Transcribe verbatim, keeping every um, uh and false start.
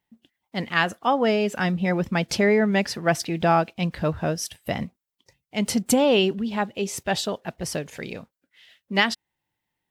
And as always, I'm here with my Terrier Mix rescue dog and co-host, Finn. And today we have a special episode for you. National